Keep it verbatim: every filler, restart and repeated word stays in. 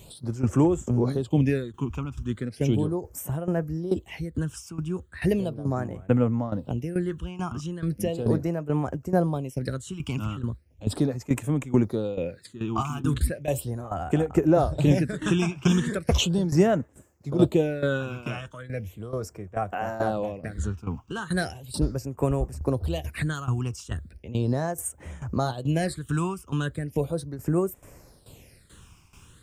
درتو الفلوس وحياتكم ديال كامله في كاين في الاستوديو. كنقولوا سهرنا بالليل حياتنا في الاستوديو حلمنا بالماني حلمنا بالماني غنديروا اللي بغينا جينا من الثاني ودينا بالماني دينا الماني صافي هادشي اللي كاين في الحلمه. حيت كاين حيت كيفهم كيقول لك اه هذوك باس لينا لا كاين كاين ما كيطرطقش ديما مزيان كيقول لك كيعيقوا علينا بالفلوس كيتاك لا حنا باش نكونوا باش نكونوا كلاع حنا راه ولاد الشعب يعني ناس ما عندناش الفلوس وما كنفوحوش بالفلوس